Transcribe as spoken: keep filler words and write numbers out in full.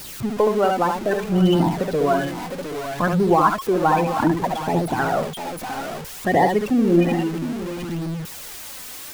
People who have left their pain at the door, or who walk through life untouched by sorrow. But as a community,